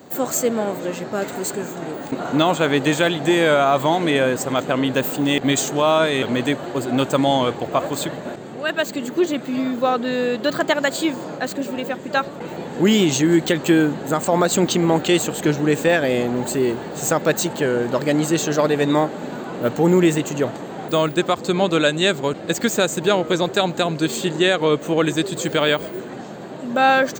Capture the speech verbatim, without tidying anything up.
Forcément, en vrai, j'ai pas trouvé ce que je voulais. Non, j'avais déjà l'idée avant, mais ça m'a permis d'affiner mes choix et m'aider notamment pour Parcoursup. Ouais, parce que du coup, j'ai pu voir de, d'autres alternatives à ce que je voulais faire plus tard. Oui, j'ai eu quelques informations qui me manquaient sur ce que je voulais faire et donc c'est, c'est sympathique d'organiser ce genre d'événement pour nous les étudiants. Dans le département de la Nièvre, est-ce que c'est assez bien représenté en termes de filière pour les études supérieures ? Bah, je